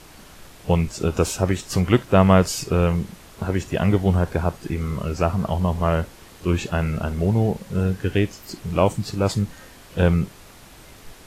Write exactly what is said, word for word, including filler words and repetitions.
Und äh, das habe ich zum Glück damals, äh, habe ich die Angewohnheit gehabt, eben äh, Sachen auch nochmal durch ein, ein Mono-Gerät äh, laufen zu lassen. Ähm,